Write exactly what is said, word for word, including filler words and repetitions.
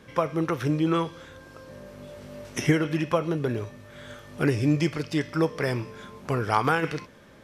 department of हिंदीनो head of the department बन्यो अने हिंदी प्रत्ये एटलो प्रेम पण रामायण प्रत्ये